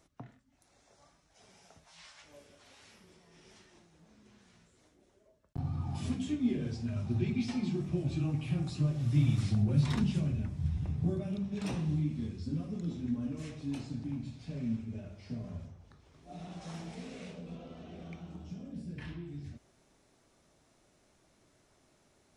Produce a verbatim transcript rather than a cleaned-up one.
For two years now, the B B C's reported on camps like these in Western China, where about a million Uyghurs and other Muslim minorities have been detained without trial.